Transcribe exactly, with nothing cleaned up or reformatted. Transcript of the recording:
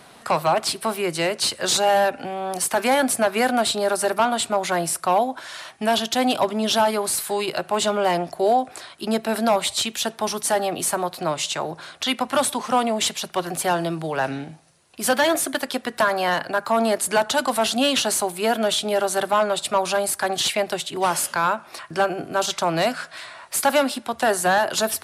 i powiedzieć, że stawiając na wierność i nierozerwalność małżeńską, narzeczeni obniżają swój poziom lęku i niepewności przed porzuceniem i samotnością, czyli po prostu chronią się przed potencjalnym bólem. I zadając sobie takie pytanie na koniec, dlaczego ważniejsze są wierność i nierozerwalność małżeńska niż świętość i łaska dla narzeczonych, stawiam hipotezę, że